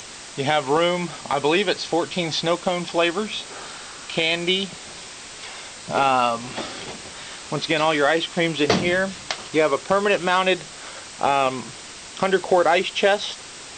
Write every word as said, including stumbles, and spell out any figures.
You have room, I believe it's fourteen snow cone flavors, candy. Um, once again, all your ice creams in here. You have a permanent mounted um, one hundred quart ice chest.